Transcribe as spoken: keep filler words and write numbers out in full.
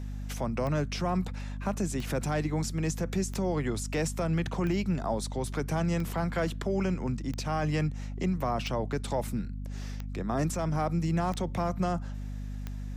Von Donald Trump hatte sich Verteidigungsminister Pistorius gestern mit Kollegen aus Großbritannien, Frankreich, Polen und Italien in Warschau getroffen. Gemeinsam haben die NATO-Partner